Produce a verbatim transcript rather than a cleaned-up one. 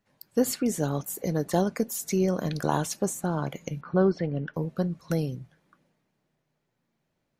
This results in a delicate steel and glass facade enclosing an open plane.